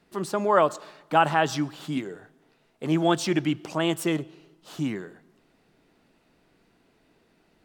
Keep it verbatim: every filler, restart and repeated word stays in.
from somewhere else. God has you here, and he wants you to be planted here.